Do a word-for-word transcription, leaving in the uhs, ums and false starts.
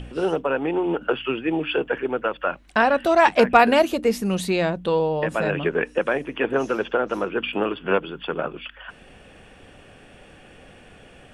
να παραμείνουν στους Δήμους τα χρήματα αυτά. Άρα τώρα Κοιτάξτε, επανέρχεται στην ουσία το επανέρχεται, θέμα. Επανέρχεται και θέλουν τα λεφτά να τα μαζέψουν όλα στην Τράπεζα της Ελλάδος.